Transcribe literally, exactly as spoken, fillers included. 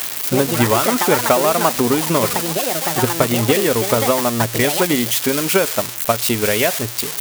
Над диваном сверкала арматура из ножен. Господин Геллер указал нам на кресло величественным жестом. По всей вероятности,